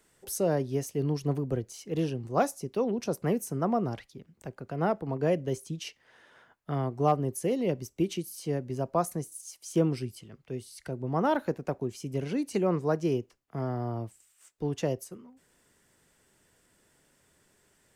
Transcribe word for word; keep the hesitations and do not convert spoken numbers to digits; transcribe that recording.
Если нужно выбрать режим власти, то лучше остановиться на монархии, так как она помогает достичь а, главной цели – обеспечить безопасность всем жителям. То есть как бы монарх – это такой вседержитель, он владеет, а, в- получается, ну,